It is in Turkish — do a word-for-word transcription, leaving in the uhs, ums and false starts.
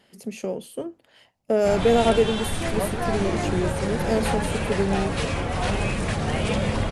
Geçmiş olsun. Ee, beraberinde sütlü süt ürünü içmiyorsunuz. En son süt ürünü